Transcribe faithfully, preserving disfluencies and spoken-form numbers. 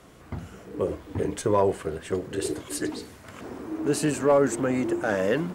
Well, getting too old for the short distances. This is Rosemead Anne.